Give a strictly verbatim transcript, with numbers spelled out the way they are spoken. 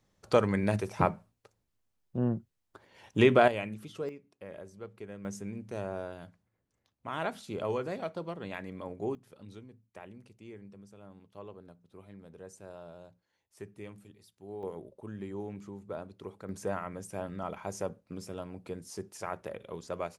اكتر من انها تتحب. امم. ليه بقى؟ يعني في شويه آه، اسباب كده، مثلا انت ما اعرفش، هو ده يعتبر يعني موجود في انظمه تعليم كتير. انت مثلا مطالب انك بتروح المدرسه ست ايام في الاسبوع، وكل يوم شوف بقى بتروح كام ساعه، مثلا على حسب، مثلا ممكن ست ساعات او سبع